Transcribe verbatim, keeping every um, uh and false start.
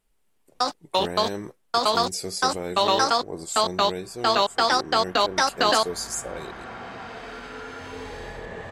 Graham Cancer Survival was a fundraiser for the American Cancer Society.